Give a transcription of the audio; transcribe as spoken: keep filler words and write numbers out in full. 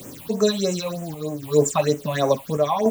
E aí eu, eu, eu falei com ela por alto.